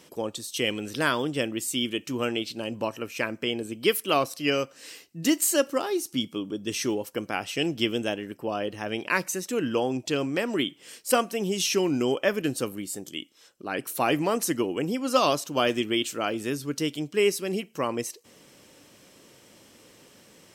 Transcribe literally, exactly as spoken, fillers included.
Qantas Chairman's Lounge and received a two hundred eighty-nine bottle of champagne as a gift last year, did surprise people with the show of compassion, given that it required having access to a long-term memory, something he's shown no evidence of recently. Like five months ago, when he was asked why the rate rises were taking place when he'd promised